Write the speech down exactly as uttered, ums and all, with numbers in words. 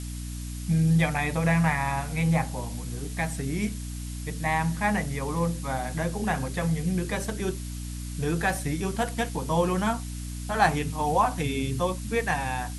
Ừm, Dạo này tôi đang là nghe nhạc của một nữ ca sĩ Việt Nam khá là nhiều luôn, và đây cũng là một trong những nữ ca sĩ yêu nữ ca sĩ yêu thích nhất của tôi luôn á, đó là Hiền Hồ á. Thì tôi không biết là